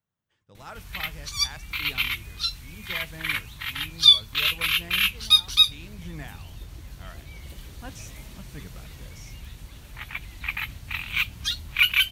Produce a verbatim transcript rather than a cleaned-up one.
The loudest podcast has to be on either Team Devin or Team, what's the other one's name? Janelle. Team Janelle. All right, let's let's think about it.